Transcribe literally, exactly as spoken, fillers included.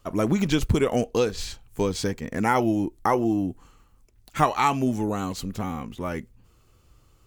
like we could just put it on us for a second, and I will, I will, how I move around sometimes. Like